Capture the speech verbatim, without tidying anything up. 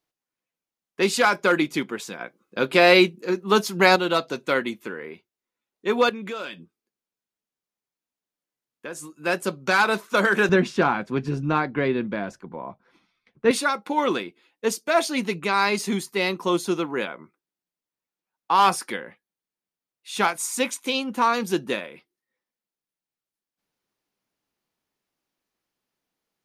They shot thirty-two percent. Okay, let's round it up to thirty-three. It wasn't good. That's that's about a third of their shots, which is not great in basketball. They shot poorly, especially the guys who stand close to the rim. Oscar shot sixteen times a day.